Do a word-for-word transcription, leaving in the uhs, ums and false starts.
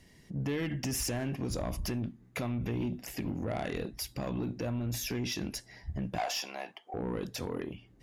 Their dissent was often conveyed through riots, public demonstrations, and passionate oratory.